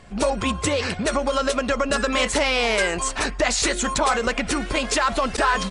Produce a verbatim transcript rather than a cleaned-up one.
Moby Dick, never will I live under another man's hands. That shit's retarded, like a dude paint jobs on Dodge.